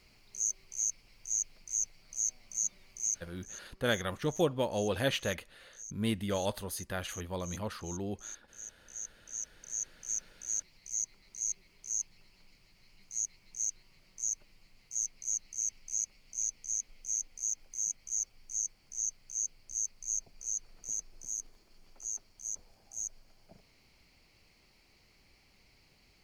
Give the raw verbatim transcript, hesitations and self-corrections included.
nevű Telegram csoportba, ahol hashtag média atrocitás vagy valami hasonló